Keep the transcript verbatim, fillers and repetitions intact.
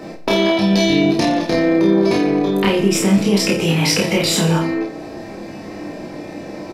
Hay distancias que tienes que hacer solo.